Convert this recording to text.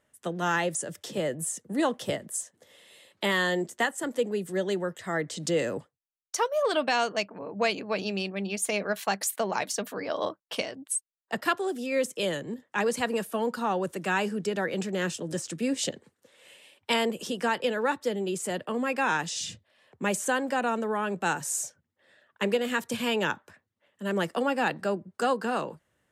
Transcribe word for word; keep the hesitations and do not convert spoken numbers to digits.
the lives of kids, real kids. And that's something we've really worked hard to do. Tell me a little about like what you, what you mean when you say it reflects the lives of real kids. A couple of years in, I was having a phone call with the guy who did our international distribution. And he got interrupted and he said, oh my gosh, my son got on the wrong bus. I'm going to have to hang up. And I'm like, oh my God, go, go, go.